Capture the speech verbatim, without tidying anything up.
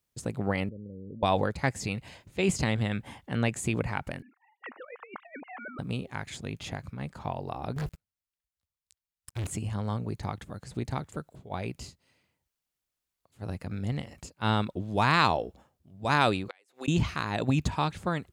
just like randomly while we're texting, FaceTime him and like see what happens. Let me actually check my call log and see how long we talked for, because we talked for quite, for like a minute. Um, wow. Wow, you guys. We had, we talked for an